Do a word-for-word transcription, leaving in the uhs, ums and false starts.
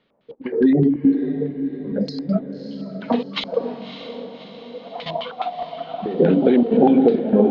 El primo punto